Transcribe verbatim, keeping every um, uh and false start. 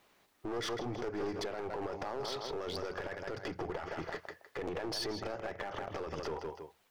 No es comptabilitzaran com a tals les de caràcter tipogràfic, que aniran sempre a càrrec de l'editor.